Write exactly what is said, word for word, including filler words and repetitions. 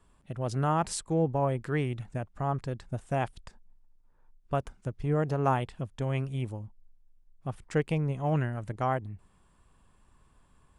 It was not schoolboy greed that prompted the theft, but the pure delight of doing evil, of tricking the owner of the garden.